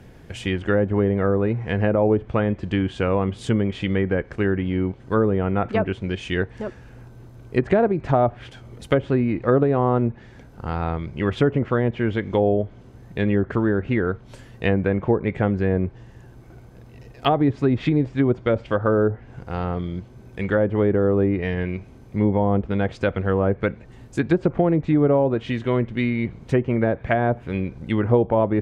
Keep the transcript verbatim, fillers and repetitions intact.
She is graduating early and had always planned to do so. I'm assuming she made that clear to you early on, not from yep. just in this year. Yep. It's got to be tough, especially early on. Um, you were searching for answers at goal in your career here, and then Courtney comes in. Obviously, she needs to do what's best for her um, and graduate early and move on to the next step in her life. But is it disappointing to you at all that she's going to be taking that path? And you would hope, obviously,